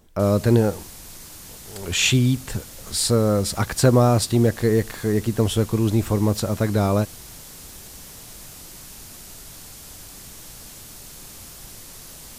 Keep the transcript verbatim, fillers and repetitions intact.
ten sheet s, s akcema, s tím, jak, jak, jaký tam jsou jako různý formace a tak dále.